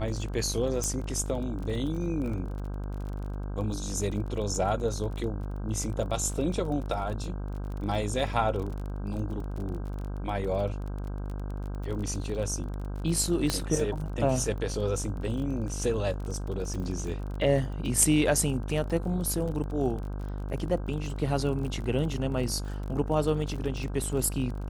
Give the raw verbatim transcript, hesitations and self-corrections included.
mas de pessoas assim que estão bem, vamos dizer, entrosadas, ou que eu me sinta bastante à vontade, mas é raro num grupo maior eu me sentir assim. Isso, isso tem que, que ser, tem que ser pessoas assim bem seletas, por assim dizer. É, e se, assim, tem até como ser um grupo, é que depende do que é razoavelmente grande, né, mas um grupo razoavelmente grande de pessoas que